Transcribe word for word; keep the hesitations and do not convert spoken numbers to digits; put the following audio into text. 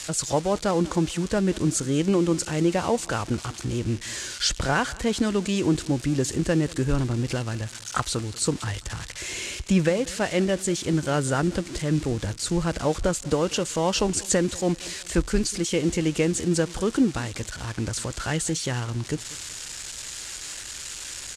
dass Roboter und Computer mit uns reden und uns einige Aufgaben abnehmen. Sprachtechnologie und mobiles Internet gehören aber mittlerweile absolut zum Alltag. Die Welt verändert sich in rasantem Tempo. Dazu hat auch das Deutsche Forschungszentrum für künstliche Intelligenz in Saarbrücken beigetragen, das vor dreißig Jahren ge